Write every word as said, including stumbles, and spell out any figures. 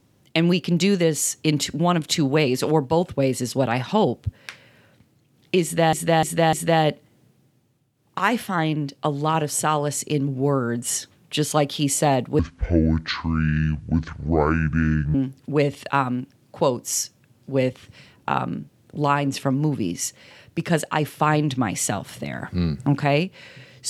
And we can do this in one of two ways, or both ways is what I hope, is that, that, that, that I find a lot of solace in words, just like he said, with poetry, with writing, with um, quotes, with um, lines from movies, because I find myself there, mm. okay?